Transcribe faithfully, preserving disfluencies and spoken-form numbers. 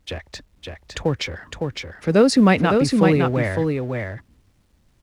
Ject, ject, torture, torture. For those who might not be fully aware, fully aware.